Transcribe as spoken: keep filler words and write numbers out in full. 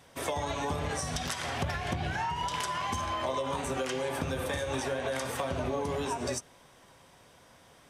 Fallen ones, all the ones that are away from their families right now, fighting wars and just